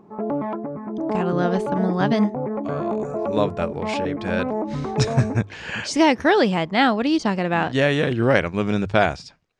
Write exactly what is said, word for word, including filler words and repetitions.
Gotta love us some Eleven. Uh, love that little shaved head. She's got a curly head now. What are you talking about? Yeah, yeah, you're right. I'm living in the past.